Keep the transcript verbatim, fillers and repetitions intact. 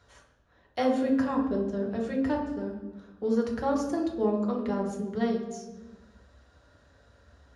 Every carpenter, every cutler, was at constant work on guns and blades.